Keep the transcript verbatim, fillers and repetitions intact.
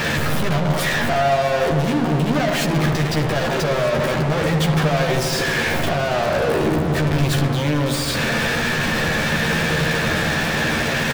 You know, uh, you, you actually predicted that, uh, that more enterprise uh, companies would use